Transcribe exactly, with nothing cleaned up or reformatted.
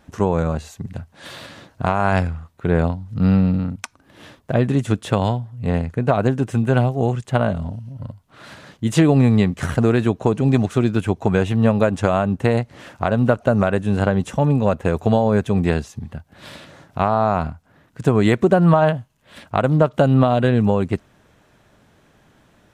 부러워요 하셨습니다. 아유, 그래요. 음, 딸들이 좋죠. 예. 근데 아들도 든든하고 그렇잖아요. 이칠공육 님, 노래 좋고, 쫑디 목소리도 좋고, 몇십 년간 저한테 아름답단 말해준 사람이 처음인 것 같아요. 고마워요, 쫑디 하셨습니다. 아, 그쵸, 뭐, 예쁘단 말, 아름답단 말을 뭐, 이렇게